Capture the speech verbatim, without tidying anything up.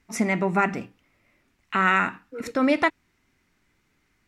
nebo vady. A v tom je tak